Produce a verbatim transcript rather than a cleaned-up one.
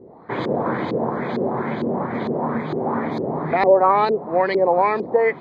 Powered on, warning and alarm state.